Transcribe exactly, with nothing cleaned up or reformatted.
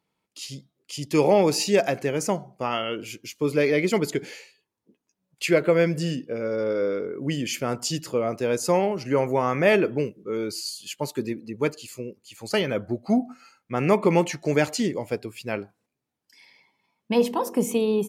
qui, qui te rend aussi intéressant. Enfin, je, je pose la, la question parce que tu as quand même dit, euh, oui, je fais un titre intéressant, je lui envoie un mail. Bon, euh, je pense que des, des boîtes qui font, qui font ça, il y en a beaucoup. Maintenant, comment tu convertis, en fait, au final ? Mais je pense que c'est,